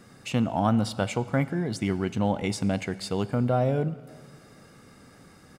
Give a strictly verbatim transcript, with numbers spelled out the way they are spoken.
On the special cranker is the original asymmetric silicone diode.